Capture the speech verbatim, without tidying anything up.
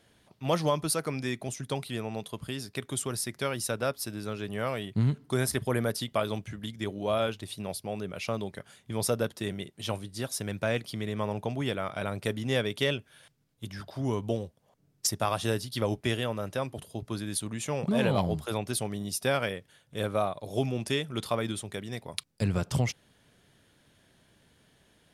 Moi, je vois un peu ça comme des consultants qui viennent en entreprise. Quel que soit le secteur, ils s'adaptent, c'est des ingénieurs. Ils mmh. connaissent les problématiques, par exemple, publiques, des rouages, des financements, des machins. Donc, euh, ils vont s'adapter. Mais j'ai envie de dire, c'est même pas elle qui met les mains dans le cambouis. Elle a, elle a un cabinet avec elle. Et du coup, euh, bon, c'est pas Rachida Dati qui va opérer en interne pour te proposer des solutions. Non. Elle, elle va représenter son ministère et, et elle va remonter le travail de son cabinet, quoi. Elle va trancher.